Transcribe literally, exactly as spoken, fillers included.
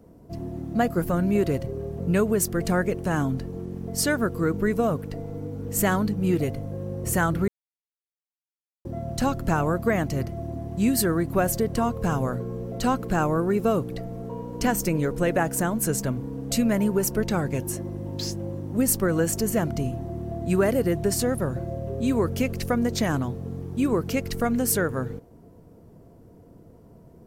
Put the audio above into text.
Microphone muted. No whisper target found. Server group revoked. Sound muted. Sound re- Talk power granted. User requested talk power. Talk power revoked. Testing your playback sound system. Too many whisper targets. Psst. Whisper list is empty. You edited the server. You were kicked from the channel. You were kicked from the server.